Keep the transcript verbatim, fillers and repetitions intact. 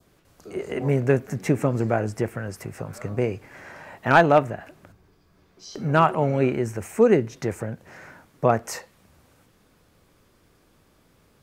I mean, the, the two films are about as different as two films can be. And I love that. Not only is the footage different, but